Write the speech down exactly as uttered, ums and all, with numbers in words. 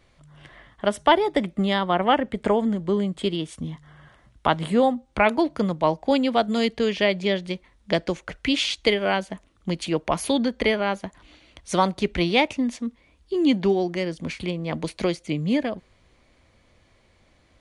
Распорядок дня Варвары Петровны был интереснее. Подъем, прогулка на балконе в одной и той же одежде, готовка пищи три раза, мытье посуды три раза, звонки приятельницам и недолгое размышление об устройстве мира